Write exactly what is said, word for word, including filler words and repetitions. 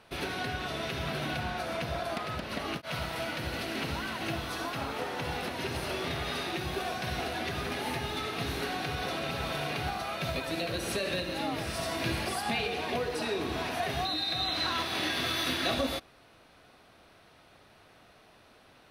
It's number seven, Spain, four two. Number